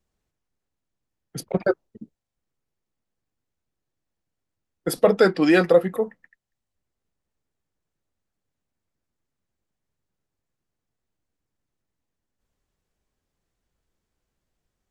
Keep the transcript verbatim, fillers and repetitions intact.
¿Es parte, es parte de tu día el tráfico?